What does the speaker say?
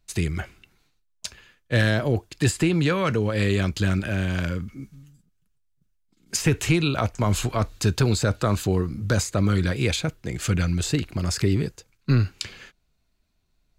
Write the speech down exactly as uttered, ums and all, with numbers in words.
Stim. Eh, och det Stim gör då är egentligen eh, se till att, man får, att tonsättaren får bästa möjliga ersättning för den musik man har skrivit. Mm.